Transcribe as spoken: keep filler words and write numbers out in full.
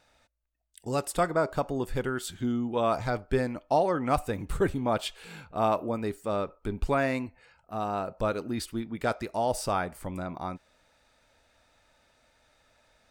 Let's talk about a couple of hitters who uh, have been all or nothing pretty much uh, when they've uh, been playing, uh, but at least we, we got the all side from them on